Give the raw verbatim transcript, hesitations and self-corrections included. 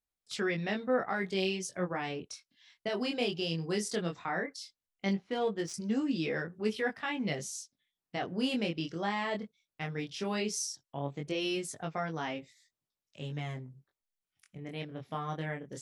to remember our days aright, that we may gain wisdom of heart and fill this new year with your kindness, that we may be glad and rejoice all the days of our life. Amen. In the name of the Father, and of the